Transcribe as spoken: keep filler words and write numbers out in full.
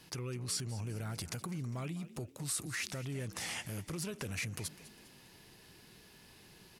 trolejbusy mohly vrátit. Takový malý pokus už tady je. Prozraďte našim posluchačům.